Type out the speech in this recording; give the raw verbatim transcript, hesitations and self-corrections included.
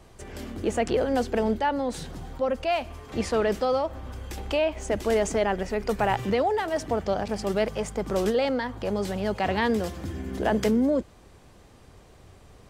Y es aquí donde nos preguntamos por qué y sobre todo qué se puede hacer al respecto para de una vez por todas resolver este problema que hemos venido cargando durante mucho